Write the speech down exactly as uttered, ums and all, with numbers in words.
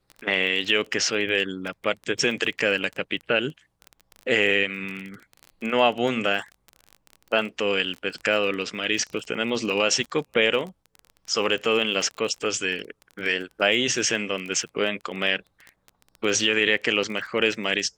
Eh, yo que soy de la parte céntrica de la capital, em, no abunda tanto el pescado, los mariscos. Tenemos lo básico, pero sobre todo en las costas de, del país es en donde se pueden comer, pues yo diría que los mejores mariscos